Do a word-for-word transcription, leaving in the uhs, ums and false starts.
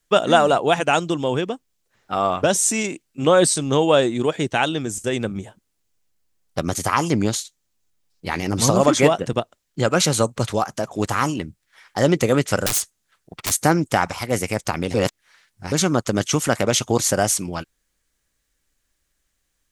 بقى لا لا، واحد عنده الموهبة اه. بس ناقص ان هو يروح يتعلم ازاي ينميها. طب ما تتعلم يا اسطى، يعني انا ما هو ما مستغربك فيش وقت جدا. بقى. يا باشا ظبط وقتك وتعلم، ادام انت جامد في الرسم وبتستمتع بحاجه زي كده بتعملها يا باشا، ما ت- ما تشوف لك يا باشا كورس رسم ولا